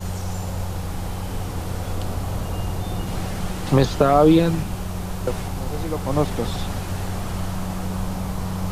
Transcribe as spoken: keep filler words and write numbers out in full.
Me estaba viendo, no sé si lo conozcas.